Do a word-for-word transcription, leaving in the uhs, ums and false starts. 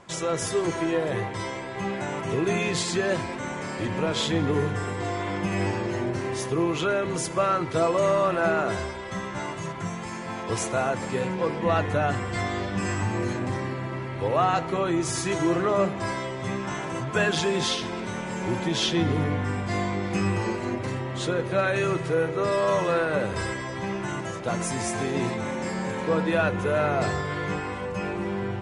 Sa suhije lišće i prašinu, stružem s pantalona ostatke od blata, polako i sigurno bežiš u tišinu. Čekaju te dole taksisti kod jata,